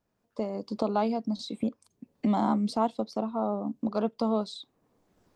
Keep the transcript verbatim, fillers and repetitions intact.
ت- تطلعيها تنشفيه. ما مش عارفة بصراحة، مجربتهاش.